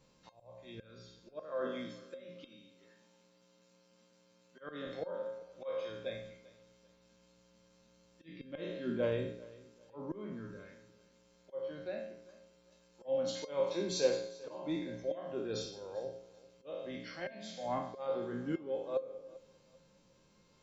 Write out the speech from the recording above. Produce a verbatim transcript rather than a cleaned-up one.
is, what are you thinking? Very important what you're thinking. It can make your day or ruin your day, what you're thinking. Romans twelve two says, don't be conformed to this world, but be transformed by the renewal of